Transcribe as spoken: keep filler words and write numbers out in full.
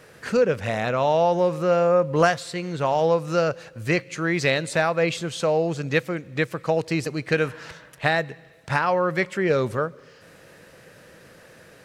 could have had all of the blessings, all of the victories and salvation of souls and different difficulties that we could have had power or victory over.